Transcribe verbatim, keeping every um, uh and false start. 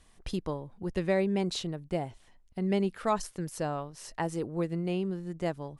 people with the very mention of death, and many crossed themselves as it were the name of the devil.